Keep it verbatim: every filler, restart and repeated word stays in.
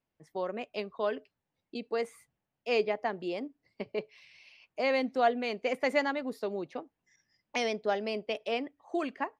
transforme en Hulk y pues ella también, eventualmente, esta escena me gustó mucho, eventualmente en Hulka,